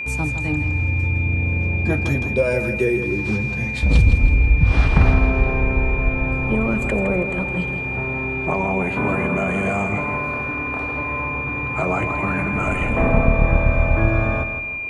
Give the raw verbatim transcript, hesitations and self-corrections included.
Something. Good people die every day due to infections. You don't have to worry about me. I'll always worry about you, Alan. I like worrying about you.